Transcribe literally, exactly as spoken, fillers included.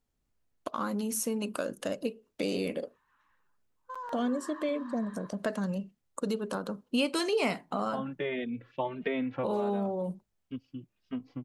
पानी से निकलता है एक पेड़। पानी से पेड़ क्या निकलता है, पता नहीं। खुद ही बता दो, ये तो नहीं है। और फाउंटेन, फाउंटेन, फवारा। ओ,